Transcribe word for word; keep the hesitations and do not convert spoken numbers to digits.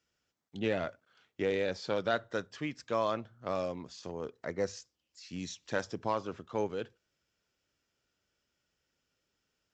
Yeah, yeah, yeah. So that the tweet's gone. Um, so I guess he's tested positive for COVID.